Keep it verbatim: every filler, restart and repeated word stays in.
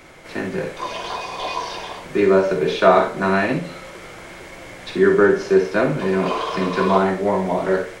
tend to be less of a shock nine to your bird's system. They don't seem to mind warm water.